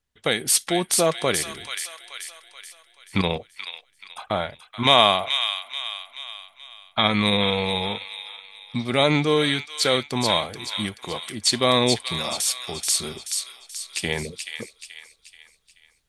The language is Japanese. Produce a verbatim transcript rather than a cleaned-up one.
っぱりスポーツアパレルの、はい。まあ、あのーブランドを言っちゃうと、まあ、よくわか一番大きなスポーツ系の。